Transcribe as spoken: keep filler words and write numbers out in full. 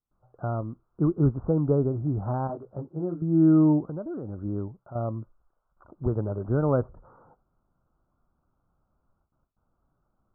um, it, it was the same day that he had an interview, another interview um, with another journalist.